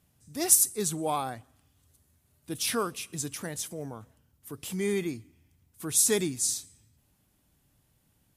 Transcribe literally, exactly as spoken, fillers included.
This is why the church is a transformer for community, for cities.